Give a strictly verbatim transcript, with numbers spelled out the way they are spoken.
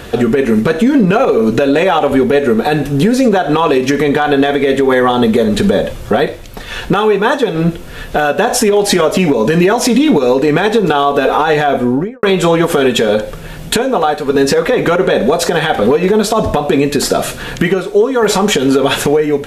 your bedroom, but you know the layout of your bedroom, and using that knowledge you can kind of navigate your way around and get into bed, right? Now imagine uh, that's the old C R T world. In the L C D world, imagine now that I have rearranged all your furniture, turn the light off, and then say, okay, go to bed. What's going to happen? Well, you're going to start bumping into stuff because all your assumptions about the way your